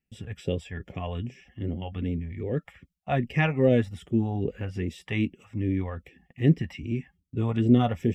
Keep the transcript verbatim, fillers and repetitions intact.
Excelsior College in Albany, New York. I'd categorize the school as a state of New York entity, though it is not officially